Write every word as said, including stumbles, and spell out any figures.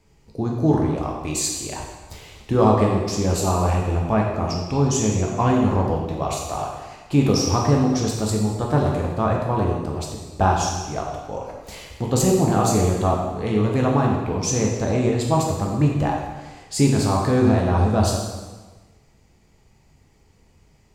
kuin kurjaa piskiä. Työhakemuksia saa lähetellä paikkaan sun toiseen ja aina robotti vastaa. Kiitos hakemuksestasi, mutta tällä kertaa et valitettavasti päässyt jatkoon. Mutta semmoinen asia, jota ei ole vielä mainittu, on se, että ei edes vastata mitään. Siinä saa köyhä elää hyvässä